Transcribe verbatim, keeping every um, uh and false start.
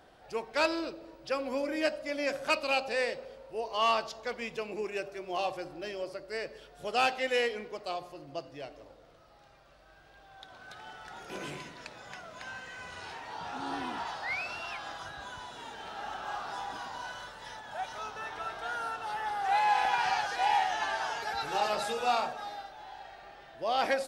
जो कल जमहूरियत के लिए खतरा थे वो आज कभी जमहूरियत के मुहाफिज नहीं हो सकते। खुदा के लिए इनको तहफ़्फ़ुज़ मत दिया करो। हमारा सूबा वाहिद